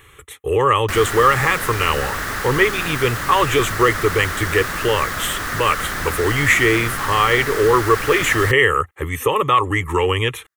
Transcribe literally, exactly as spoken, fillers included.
Or I'll just wear a hat from now on. Or maybe even I'll just break the bank to get plugs. But before you shave, hide, or replace your hair, have you thought about regrowing it?